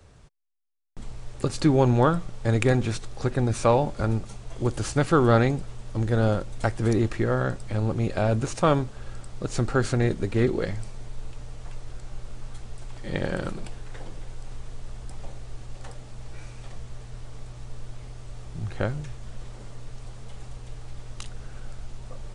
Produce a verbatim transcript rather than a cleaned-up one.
Let's do one more, and again just click in the cell, and with the sniffer running I'm gonna activate A P R, and let me add, this time let's impersonate the gateway, and okay,